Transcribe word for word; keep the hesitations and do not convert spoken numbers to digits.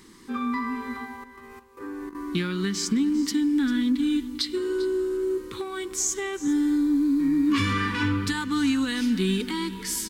You're listening to ninety-two point seven W M D X